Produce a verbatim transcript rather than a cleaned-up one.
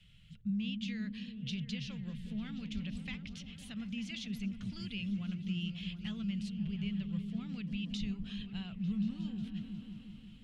major judicial reform which would affect some of these issues, including one of the elements within the reform would be to uh, remove